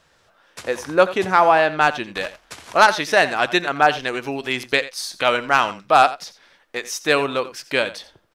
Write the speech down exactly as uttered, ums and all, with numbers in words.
It's looking how I imagined it. Well, actually saying that, I didn't imagine it with all these bits going round, but it still looks good.